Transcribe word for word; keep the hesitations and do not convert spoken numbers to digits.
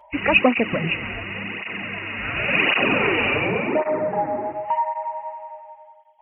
As consequências.